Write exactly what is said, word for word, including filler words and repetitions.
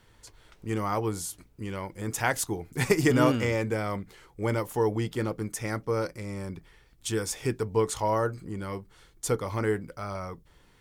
you know, I was, you know, in tax school, you know, mm. and um, went up for a weekend up in Tampa and just hit the books hard, you know, took one hundred uh,